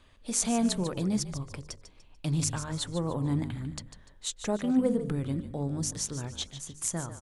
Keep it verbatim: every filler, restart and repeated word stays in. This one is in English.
His hands were in his pocket, and his eyes were on an ant, struggling with a burden almost as large as itself.